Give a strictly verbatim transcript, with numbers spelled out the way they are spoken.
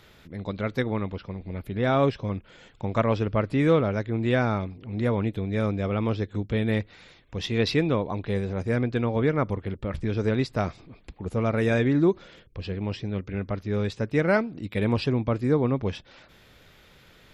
encontrarte bueno, pues con, con afiliados, con, con cargos del partido. La verdad que un día, un día bonito, un día donde hablamos de que U P N pues sigue siendo, aunque desgraciadamente no gobierna porque el Partido Socialista cruzó la raya de Bildu, pues seguimos siendo el primer partido de esta tierra y queremos ser un partido, bueno, pues